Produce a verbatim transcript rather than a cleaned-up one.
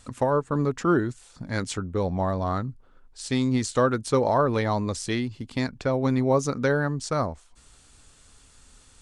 "Far from the truth," answered Bill Marline. "Seeing he started so early on the sea, he can't tell when he wasn't there himself."